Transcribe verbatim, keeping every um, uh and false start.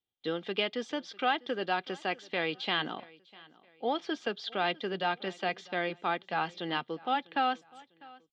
Don't forget to subscribe to the Doctor Sexfairy channel. Also subscribe to the Doctor Sexfairy podcast on Apple Podcasts,